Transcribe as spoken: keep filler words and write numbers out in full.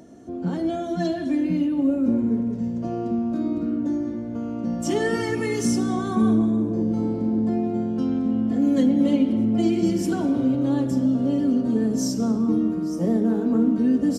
I know every word to every song, and they make these lonely nights a little less long, 'cause then I'm under the